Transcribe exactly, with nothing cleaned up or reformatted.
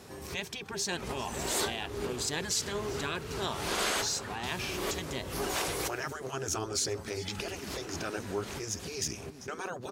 fifty percent off at rosettastone dot com slash today. When everyone is on the same page, getting things done at work is easy, no matter what